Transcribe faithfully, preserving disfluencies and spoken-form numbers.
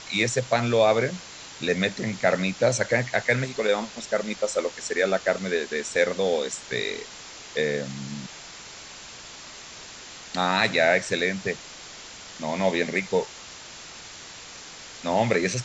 y ese pan lo abren, le meten carnitas. Acá, acá en México le llamamos carnitas a lo que sería la carne de, de cerdo, este... Eh, ah, ya, excelente. No, no, bien rico. No, hombre, y esas